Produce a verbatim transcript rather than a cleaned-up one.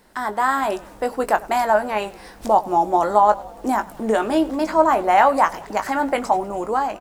อ่าได้ไปคุยกับแม่แล้วยังไงบอกหมอหมอรอเนี่ยเหลือไม่ไม่เท่าไหร่แล้วอยากอยากให้มันเป็นของหนูด้วย